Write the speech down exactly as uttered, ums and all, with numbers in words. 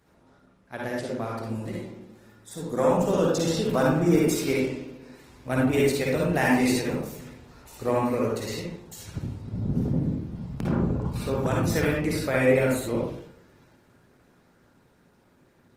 Attached bathroom ఉంది. So ground floor వచ్చేసి one BHK one బిహెచ్కేతో plan చేశారు. గ్రౌండ్ ఫ్లోర్ వచ్చేసి సో వన్ సెవెంటీ స్క్వేర్ యార్డ్స్లో